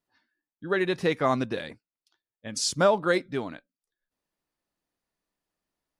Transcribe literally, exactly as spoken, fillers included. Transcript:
you're ready to take on the day and smell great doing it.